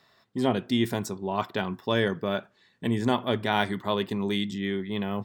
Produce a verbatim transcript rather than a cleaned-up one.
he's not a defensive lockdown player, but and he's not a guy who probably can lead you, you know,